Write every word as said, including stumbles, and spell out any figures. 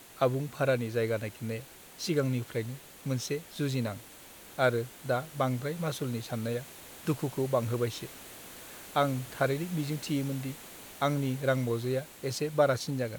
आबुं भारानि जायगा नागिरनाया सिगांनिफ्रायनो मोनसे जुजिनां आरो दा बांद्राय मासुलनि साननाया दुखुखौ बांहोबायसो। आं थारैनो मिजिं थियोमोन दि आंनि रांबावजाया एसे बारासिन जागोन।